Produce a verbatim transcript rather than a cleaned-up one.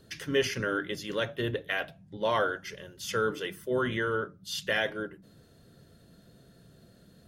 commissioner is elected at large and serves a four-year staggered